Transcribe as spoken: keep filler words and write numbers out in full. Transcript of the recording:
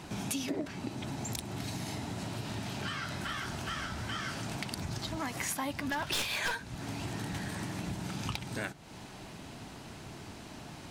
deep. I'm like psych about you. Yeah.